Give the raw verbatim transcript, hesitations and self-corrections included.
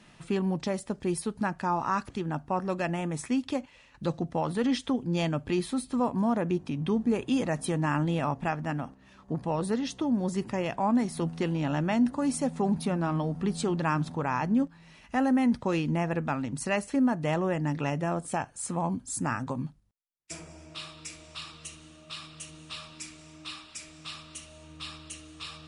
U filmu često prisutna kao aktivna podloga neme slike, dok u pozorištu njeno prisustvo mora biti dublje i racionalnije opravdano. U pozorištu muzika je onaj suptilni element koji se funkcionalno upliće u dramsku radnju, element koji neverbalnim sredstvima deluje na gledaoca svom snagom.